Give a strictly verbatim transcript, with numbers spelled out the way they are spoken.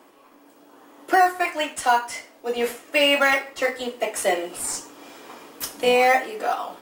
perfectly tucked with your favorite turkey fixins. There you go.